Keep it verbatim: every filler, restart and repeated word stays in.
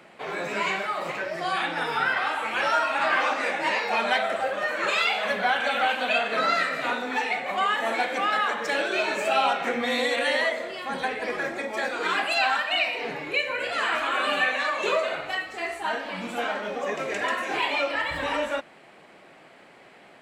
मेरे फलक तक चल आगे आगे ये थोड़ी ना तक चल साथ में